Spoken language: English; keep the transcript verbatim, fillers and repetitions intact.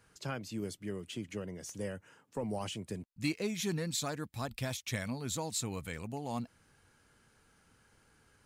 Times U S Bureau Chief joining us there from Washington. The Asian Insider Podcast channel is also available on